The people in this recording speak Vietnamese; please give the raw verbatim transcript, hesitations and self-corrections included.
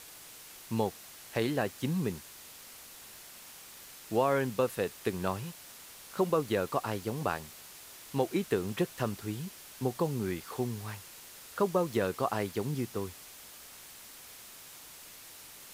Một, hãy là chính mình. Warren Buffett từng nói, không bao giờ có ai giống bạn. Một ý tưởng rất thâm thúy, một con người khôn ngoan. Không bao giờ có ai giống như tôi.